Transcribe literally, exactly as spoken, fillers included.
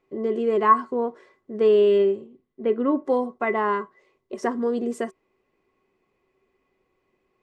en el liderazgo de, de grupos para esas movilizaciones.